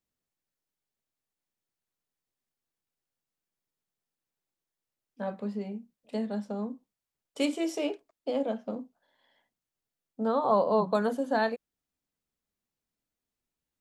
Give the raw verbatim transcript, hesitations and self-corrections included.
Ah, pues sí, tienes razón. Sí, sí, sí, tienes razón. ¿No? O, o conoces a alguien.